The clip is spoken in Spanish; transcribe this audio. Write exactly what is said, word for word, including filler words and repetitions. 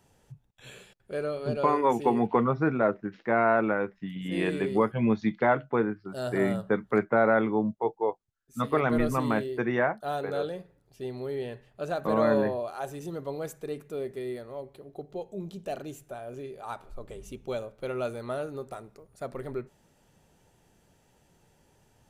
Pero, pero, Supongo, como sí, conoces las escalas y el sí, lenguaje musical, puedes este, ajá, interpretar algo un poco, no con sí, la pero misma sí, maestría, pero ándale, sí, muy bien. O sea, órale. pero así si me pongo estricto de que digan, no, que ocupo un guitarrista, así, ah, pues ok, sí puedo, pero las demás no tanto. O sea, por ejemplo,